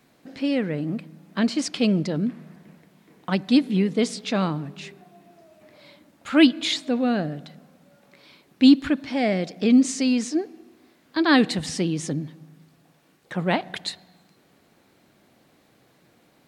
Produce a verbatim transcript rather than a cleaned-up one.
appearing and his kingdom, I give you this charge. Preach the word. Be prepared in season and out of season. Correct?